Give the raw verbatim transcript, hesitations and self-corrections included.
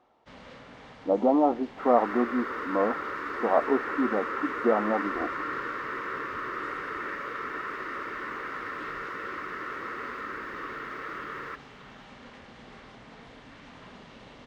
La dernière victoire d'Auguste Moss sera aussi la toute dernière du groupe.